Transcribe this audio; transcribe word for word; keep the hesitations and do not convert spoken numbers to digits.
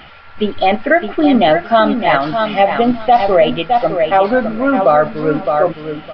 The anthraquinone compounds have been separated from powdered rhubarb root